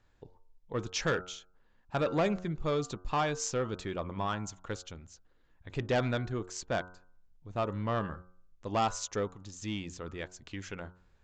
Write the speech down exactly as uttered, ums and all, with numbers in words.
or the Church, have at length imposed a pious servitude on the minds of Christians, and condemned them to expect, without a murmur, the last stroke of disease or the executioner.